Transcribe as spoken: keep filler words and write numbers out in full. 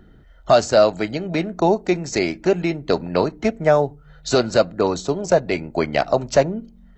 Họ sợ vì những biến cố kinh dị cứ liên tục nối tiếp nhau, dồn dập đổ xuống gia đình của nhà ông Chánh.